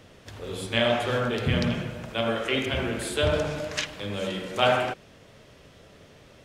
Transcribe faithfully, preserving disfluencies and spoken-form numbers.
Let us now turn to hymn number eight hundred seven in the back.